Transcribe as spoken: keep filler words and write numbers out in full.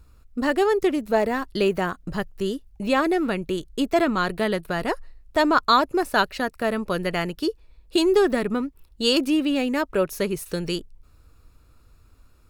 భగవంతుడి ద్వారా లేదా భక్తి, ధ్యానం వంటి ఇతర మార్గాల ద్వారా తమ ఆత్మ సాక్షాత్కారం పొందడానికి హిందూ ధర్మం ఏ జీవి అయినా ప్రోత్సహిస్తుంది.